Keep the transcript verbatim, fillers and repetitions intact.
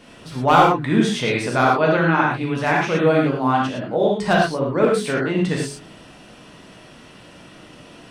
wild goose chase about whether or not he was actually going to launch an old Tesla Roadster into